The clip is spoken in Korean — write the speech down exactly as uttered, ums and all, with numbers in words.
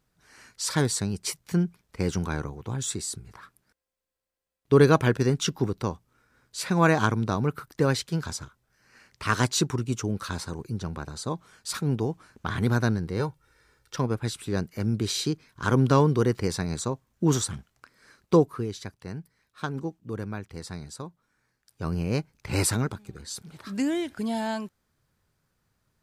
사회성이 짙은 대중가요라고도 할 수 있습니다. 노래가 발표된 직후부터 생활의 아름다움을 극대화시킨 가사, 다 같이 부르기 좋은 가사로 인정받아서 상도 많이 받았는데요. 천구백팔십칠 년 엠비씨 아름다운 노래 대상에서 우수상, 또 그해 시작된 한국 노랫말 대상에서 영예의 대상을 받기도 했습니다. 늘 그냥